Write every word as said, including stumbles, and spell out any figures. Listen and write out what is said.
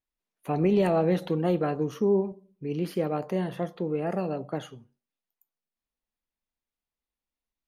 Familia babestu nahi baduzu, milizia batean sartu beharra daukazu.